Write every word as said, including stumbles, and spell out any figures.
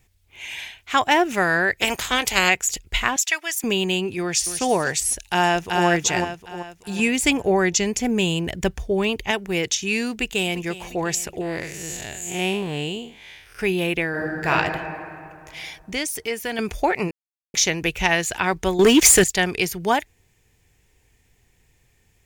However, in context, pastor was meaning your source of origin, of, of, of, using origin to mean the point at which you began your course or a creator God. This is an important distinction because our belief system is what